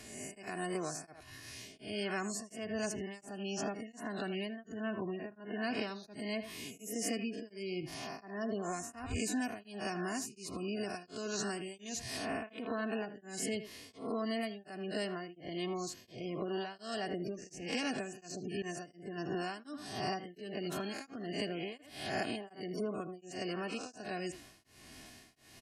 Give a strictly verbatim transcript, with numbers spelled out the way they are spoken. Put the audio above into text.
este canal de WhatsApp. Eh, vamos a ser de las primeras administraciones, tanto a nivel nacional como internacional, que vamos a tener este servicio de canal de WhatsApp, que es una herramienta más disponible para todos los madrileños para que puedan relacionarse con el Ayuntamiento de Madrid. Tenemos, eh, por un lado, la atención presencial a través de las oficinas de atención al ciudadano, la atención telefónica con el cero diez, también la atención por medios telemáticos a través